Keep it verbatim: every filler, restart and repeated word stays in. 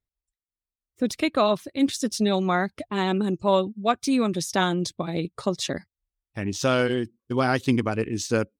So to kick off, interested to know, Mark um, and Paul, what do you understand by culture? And so the way I think about it is that